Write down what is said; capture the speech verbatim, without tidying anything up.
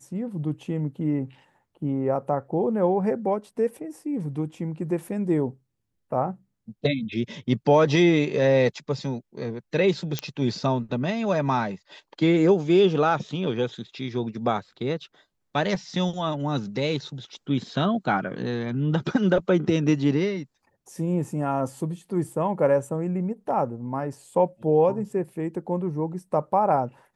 ofensivo do time que, que atacou, né? Ou rebote defensivo do time que defendeu, tá? Entendi. E pode, é, tipo assim, é, três substituição também ou é mais? Porque eu vejo lá, assim, eu já assisti jogo de basquete, parece ser uma- umas dez substituição, cara. É, não dá pra, não dá pra entender direito. Sim, sim, a substituição, cara, elas são ilimitadas, mas só podem ser feitas quando o jogo está parado.